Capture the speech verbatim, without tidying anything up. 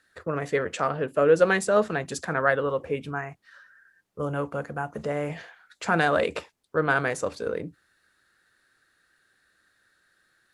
one of my favorite childhood photos of myself. And I just kind of write a little page in my little notebook about the day, trying to like remind myself to like